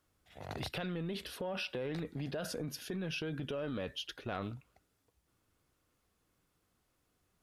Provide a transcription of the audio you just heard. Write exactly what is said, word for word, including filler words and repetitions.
Ich kann mir nicht vorstellen, wie das ins Finnische gedolmetscht klang.